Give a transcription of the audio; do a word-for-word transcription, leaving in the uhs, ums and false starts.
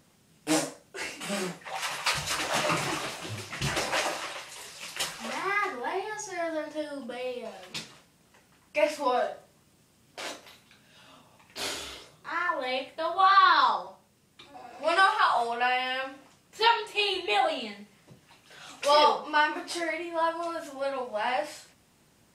Dad, why is there too bad? Guess what? I licked the wall. Wanna know how old I am? seventeen million. Well, my maturity level is a little less.